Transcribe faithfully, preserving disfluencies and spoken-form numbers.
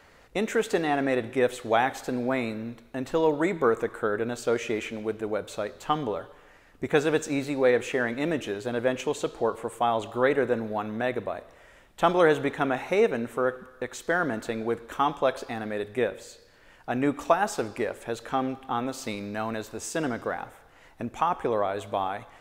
Interest in animated GIFs waxed and waned until a rebirth occurred in association with the website Tumblr, because of its easy way of sharing images and eventual support for files greater than one megabyte. Tumblr has become a haven for experimenting with complex animated GIFs. A new class of GIF has come on the scene known as the cinemagraph, and popularized by